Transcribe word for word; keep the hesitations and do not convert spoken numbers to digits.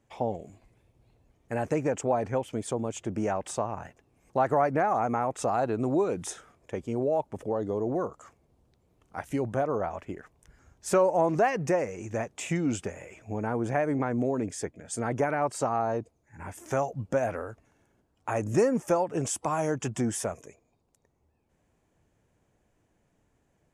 home. And I think that's why it helps me so much to be outside. Like right now, I'm outside in the woods, taking a walk before I go to work. I feel better out here. So on that day, that Tuesday, when I was having my morning sickness and I got outside and I felt better, I then felt inspired to do something.